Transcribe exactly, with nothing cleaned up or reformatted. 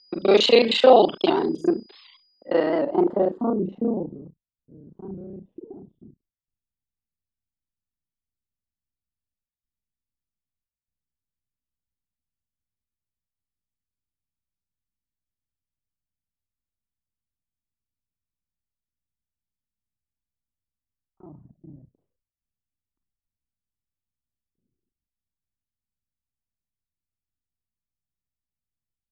Böyle şey bir şey olduk yani bizim. Eee, enteresan bir şey oldu. Eee, sen böyle düşünüyor musun? Ah, evet.